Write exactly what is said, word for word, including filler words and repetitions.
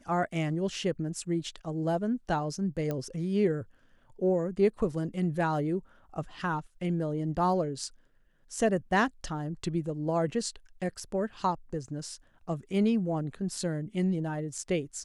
our annual shipments reached eleven thousand bales a year, or the equivalent in value of half a million dollars, said at that time to be the largest export hop business of any one concern in the United States,